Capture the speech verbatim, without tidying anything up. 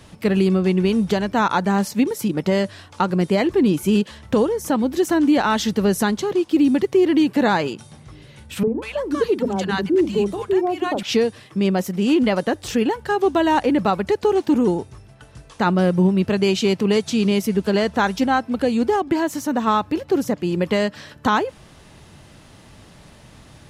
කරලීම වෙනුවෙන් ජනතා අදහස් විමසීමට අගමැති ඇල්බනීසි ටෝරස් සමුද්‍ර සන්ධිය ආශ්‍රිතව සංචාරය කිරීමට තීරණය කරයි. ශ්‍රී ලංකා හිටපු ජනාධිපති ගෝඨාභය රාජපක්ෂ මේ මාසදී නැවතත් ශ්‍රී ලංකාව බලා එන බවට තොරතුරු. තම භූමි ප්‍රදේශය තුළ චීනය සිදු කළ තර්ජනාත්මක යුද අභ්‍යාස සඳහා පිළිතුරු සැපීමට තායි